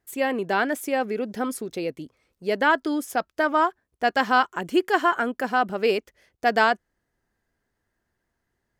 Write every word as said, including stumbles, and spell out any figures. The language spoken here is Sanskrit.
स्य निदानस्य विरुद्धं सूचयति, यदा तु सप्त वा ततः अधिकः अङ्कः भवेत् तदा